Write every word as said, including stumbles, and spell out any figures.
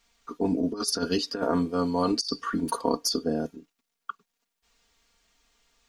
um oberster Richter am Vermont Supreme Court zu werden.